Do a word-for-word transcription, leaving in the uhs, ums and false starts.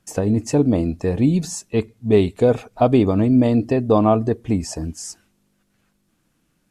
Inizialmente Reeves e Baker avevano in mente Donald Pleasence.